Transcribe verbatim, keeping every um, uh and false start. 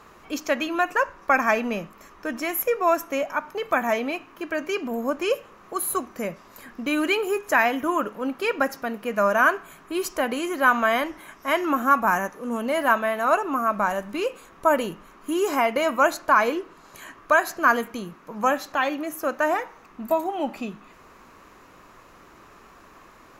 Study मतलब पढ़ाई में। तो जेसी बॉस थे अपनी पढ़ाई में के प्रति बहुत ही उत्सुक थे। ड्यूरिंग ही चाइल्डहुड, उनके बचपन के दौरान, he studies Ramayan and Mahabharat, उन्होंने रामायण और महाभारत भी पढ़ी। He had a versatile personality, versatile means होता है बहुमुखी।